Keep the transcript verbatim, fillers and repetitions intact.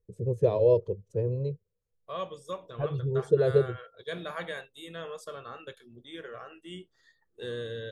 بس يكون في عواقب، فاهمني؟ اه بالظبط يا محدش معلم، ده بيبص احنا لها كده. اقل حاجه عندنا مثلا عندك المدير عندي، آه،